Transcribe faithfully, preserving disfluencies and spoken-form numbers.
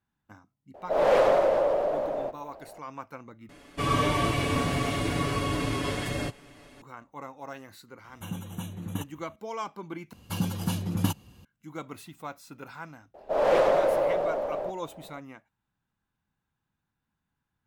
Nah, dipakai untuk membawa keselamatan bagi Tuhan orang-orang yang sederhana. Dan juga pola pemberitaan juga bersifat sederhana. Sehebat Apolos misalnya,